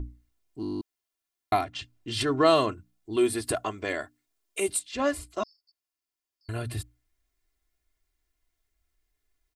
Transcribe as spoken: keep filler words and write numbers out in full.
Giron loses to Humbert. It's just, I don't know what to say.